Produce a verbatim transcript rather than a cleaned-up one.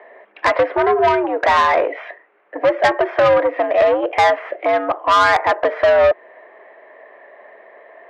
I just want to warn you guys, this episode is an A S M R episode.